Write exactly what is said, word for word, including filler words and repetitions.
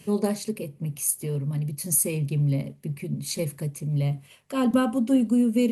yoldaşlık etmek istiyorum. Hani bütün sevgimle, bütün şefkatimle. Galiba bu duyguyu